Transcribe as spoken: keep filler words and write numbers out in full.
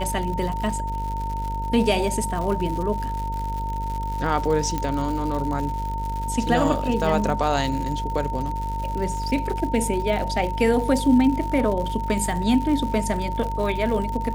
salir de la casa. Entonces ya ella se estaba volviendo loca. Ah, pobrecita, no, no normal. Sí, si claro, no, porque estaba ella, atrapada en, en su cuerpo, ¿no? Pues, sí, porque pues ella, o sea, ahí quedó fue su mente, pero su pensamiento y su pensamiento, o ella lo único que